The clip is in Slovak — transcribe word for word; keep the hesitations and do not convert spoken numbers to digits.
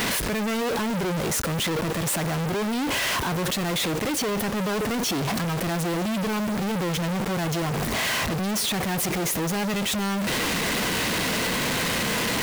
V prvej aj druhej skončil Peter Sagan druhý a vo včerajšej tretej etape bol tretí a na teraz je lídrom priebežného poradia. Dnes čaká cyklistov záverečná